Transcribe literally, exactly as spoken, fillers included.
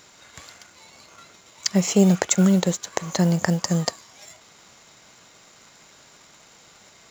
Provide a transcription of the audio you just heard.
афина почему недоступен данный контент